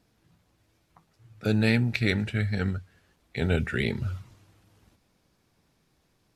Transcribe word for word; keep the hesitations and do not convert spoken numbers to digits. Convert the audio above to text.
The name came to him in a dream.